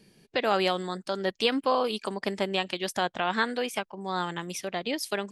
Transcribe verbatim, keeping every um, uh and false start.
pero había un montón de tiempo y como que entendían que yo estaba trabajando y se acomodaban a mis horarios. Fueron